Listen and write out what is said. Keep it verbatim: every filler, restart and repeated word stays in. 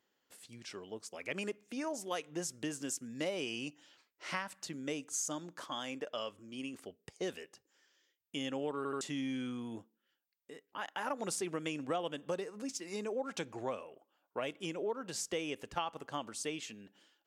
future looks like. I mean, it feels like this business may have to make some kind of meaningful pivot in order to, I, I don't want to say remain relevant, but at least in order to grow, right? In order to stay at the top of the conversation